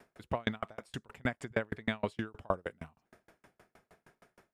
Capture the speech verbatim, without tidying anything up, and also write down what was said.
is probably not that super connected to everything else. You're a part of it now.